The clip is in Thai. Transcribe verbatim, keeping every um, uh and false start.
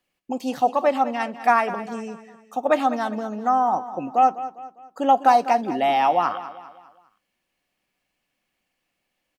บางทีเขาก็ไปทำงานไกลบางทีเขาก็ไปทำงานเมืองนอกผมก็คือเราไกลกันอยู่แล้วอะ